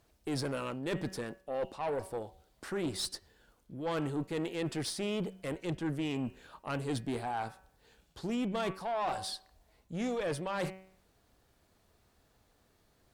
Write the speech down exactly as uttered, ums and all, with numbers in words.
is an omnipotent, all-powerful priest, one who can intercede and intervene on his behalf. Plead my cause. You as my